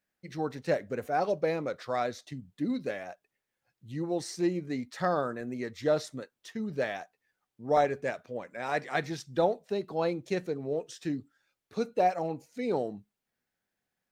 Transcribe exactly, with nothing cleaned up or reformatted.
Georgia Tech. But if Alabama tries to do that, you will see the turn and the adjustment to that right at that point. Now, I, I just don't think Lane Kiffin wants to put that on film